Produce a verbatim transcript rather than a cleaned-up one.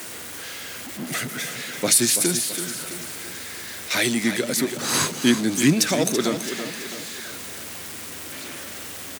Was ist das? Heilige Geist, also irgendein Windhauch oder...